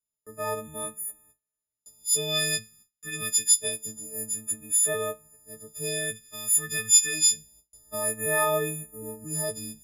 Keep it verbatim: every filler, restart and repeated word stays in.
not expected the engine to be set up and prepared for demonstration. By reality, it will be heavy.